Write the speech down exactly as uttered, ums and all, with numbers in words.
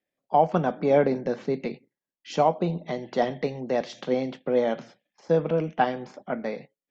often appeared in the city, shopping and chanting their strange prayers several times a day.